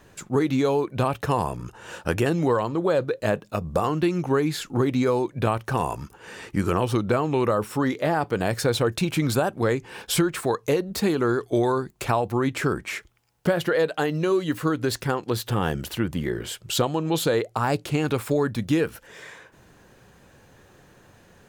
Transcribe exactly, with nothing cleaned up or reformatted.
radio dot com. Again, we're on the web at abounding grace radio dot com. You can also download our free app and access our teachings that way. Search for Ed Taylor or Calvary Church. Pastor Ed, I know you've heard this countless times through the years. Someone will say, I can't afford to give.